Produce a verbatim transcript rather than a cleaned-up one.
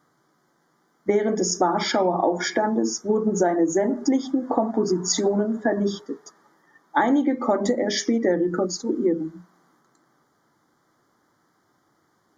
Während des Warschauer Aufstandes wurden seine sämtlichen Kompositionen vernichtet, einige konnte er später rekonstruieren.